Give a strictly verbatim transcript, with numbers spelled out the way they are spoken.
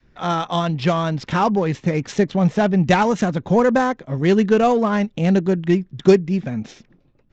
uh, on John's Cowboys take. six one seven, Dallas has a quarterback, a really good O-line, and a good good defense.